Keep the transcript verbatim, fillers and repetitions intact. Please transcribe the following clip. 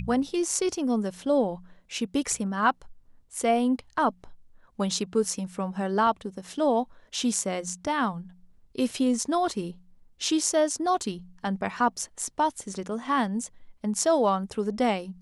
When he's sitting on the floor, she picks him up, saying up. When she puts him from her lap to the floor, she says down. If he is naughty, she says naughty and perhaps spats his little hands, and so on through the day.